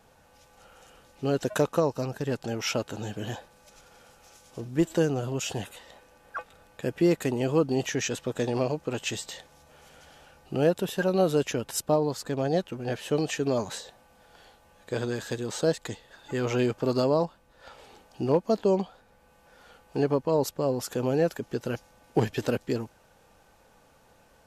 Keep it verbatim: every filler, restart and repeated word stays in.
Но это какал конкретный ушатанный, бля. Вбитая на глушняк. Копейка, не год, ничего сейчас пока не могу прочесть. Но это все равно зачет. С павловской монеты у меня все начиналось. Когда я ходил с Аськой, я уже ее продавал. Но потом мне попалась павловская монетка Петра... Ой, Петра Первого.